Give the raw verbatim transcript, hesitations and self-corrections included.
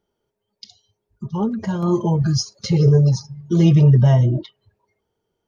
Upon Carl August Tiedeman's leaving the band.